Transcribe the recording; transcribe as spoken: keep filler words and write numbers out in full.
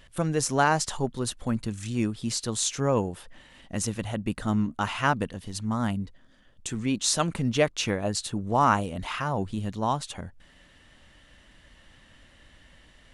From this last hopeless point of view, he still strove, as if it had become a habit of his mind, to reach some conjecture as to why and how he had lost her.